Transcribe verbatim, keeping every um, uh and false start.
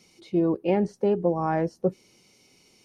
to and stabilize the